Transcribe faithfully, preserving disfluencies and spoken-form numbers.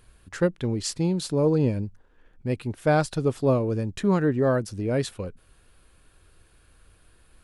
Tripped and we steam slowly in, making fast to the floe within two hundred yards of the ice foot.